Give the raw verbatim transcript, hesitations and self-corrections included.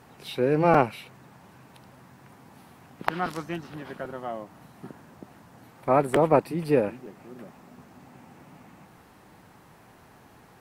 Trzymasz. Trzymasz, bo zdjęcie się nie wykadrowało. Patrz, zobacz, idzie. Idzie, kurde.